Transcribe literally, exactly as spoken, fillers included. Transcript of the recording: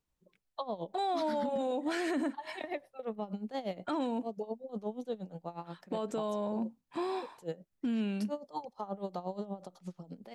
어, 어, 아이맥스로 봤는데, 어, 어, 너무, 너무 재밌는 거야. 맞아. 그래가지고, 그치? 음, 투도 바로 나오자마자 가서 봤는데,